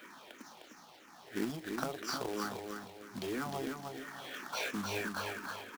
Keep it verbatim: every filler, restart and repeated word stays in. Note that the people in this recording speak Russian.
Вид корцовый, белый снег.